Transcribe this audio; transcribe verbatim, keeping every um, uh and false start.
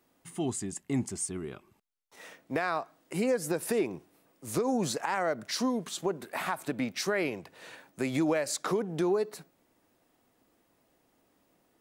forces into Syria. Now, here's the thing. Those Arab troops would have to be trained. The U S could do it.